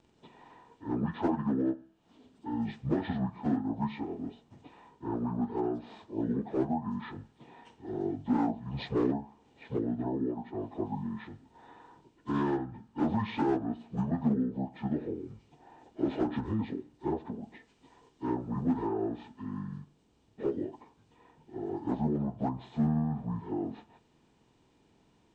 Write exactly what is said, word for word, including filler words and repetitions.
And we tried to go up as much as we could every Sabbath, and we would have our little congregation. Uh, they're even smaller, smaller than our Watertown congregation. And every Sabbath, we would go over to the home of Hutch and Hazel afterwards, and we would have a potluck. Uh, everyone would bring food. We'd have